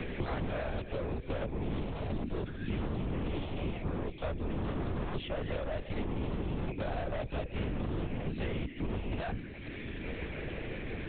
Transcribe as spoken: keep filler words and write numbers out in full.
شجرة باركة زيتونة